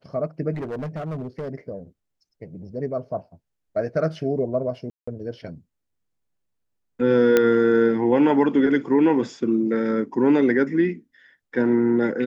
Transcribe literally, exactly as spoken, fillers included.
خرجت بدري بقول لها انت عامله ملوخيه؟ قالت لي اه. كانت بالنسبه لي بقى الفرحه بعد ثلاث شهور ولا اربع شهور من غير شم. أه هو انا برضو جالي كورونا، بس الكورونا اللي جات لي كان